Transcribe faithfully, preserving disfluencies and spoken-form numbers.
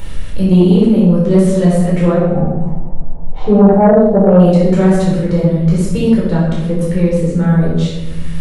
In the evening, with listless adroitness, she encouraged the maid who dressed her for dinner to speak of Doctor Fitzpierce's marriage.